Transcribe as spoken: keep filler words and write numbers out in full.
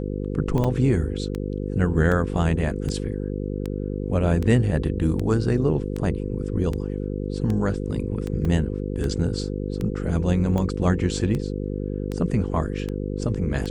for twelve years in a rarefied atmosphere. What I then had to do was a little fighting with real life, some wrestling with men of business, some traveling amongst larger cities, something harsh, something masculine.